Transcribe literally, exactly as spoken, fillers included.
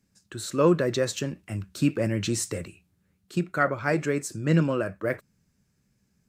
to slow digestion and keep energy steady. Keep carbohydrates minimal at breakfast.